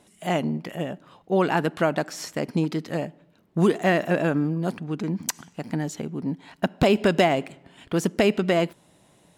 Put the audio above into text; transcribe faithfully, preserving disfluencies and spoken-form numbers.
and uh, all other products that needed a, wo- uh, um, not wooden, how can I say wooden, a paper bag. It was a paper bag.